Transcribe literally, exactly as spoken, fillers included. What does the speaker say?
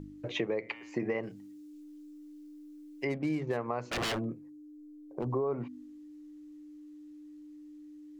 شباك سيدان إبيزا مثلا، جولف،